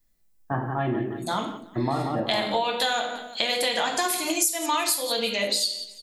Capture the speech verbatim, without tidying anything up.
Ha, aynen. Tam. Mars Ee, devam. orada evet evet, hatta filmin ismi Mars olabilir.